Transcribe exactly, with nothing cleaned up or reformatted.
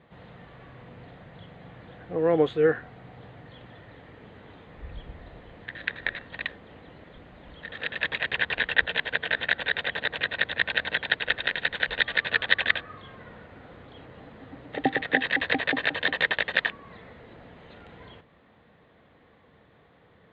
Oh, we're almost there.